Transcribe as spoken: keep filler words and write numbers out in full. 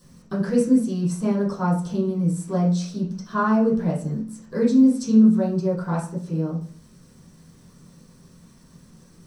On Christmas Eve, Santa Claus came in his sledge heaped high with presents, urging his team of reindeer across the field.